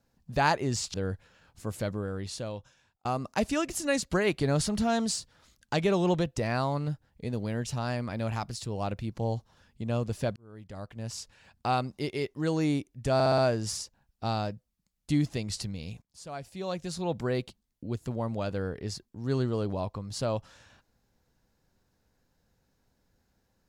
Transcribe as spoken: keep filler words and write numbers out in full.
That is there for February. So um, I feel like it's a nice break. You know, sometimes I get a little bit down in the wintertime. I know it happens to a lot of people, you know, the February darkness. Um, it, it really does uh, do things to me. So I feel like this little break with the warm weather is really, really welcome. So